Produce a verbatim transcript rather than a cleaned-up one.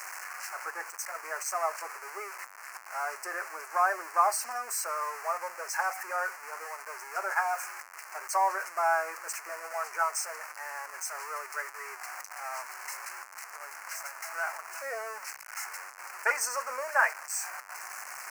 I predict it's going to be our sellout book of the week. I did it with Riley Rossmo, so one of them does half the art, the other one does the other half. But it's all written by Mister Daniel Warren Johnson, and it's a really great read. Um, really excited for that one too. Phases of the Moon Knight.